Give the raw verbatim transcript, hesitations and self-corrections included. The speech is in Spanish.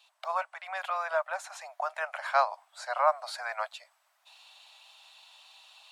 Todo el perímetro de la plaza se encuentra enrejado, cerrándose de noche.